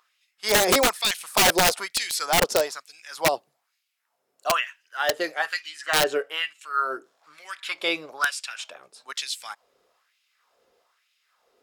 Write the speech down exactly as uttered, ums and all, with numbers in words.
He had, he went five for five last week too, so that'll tell you something as well. Oh yeah, I think I think these guys are in for more kicking, less touchdowns, which is fine.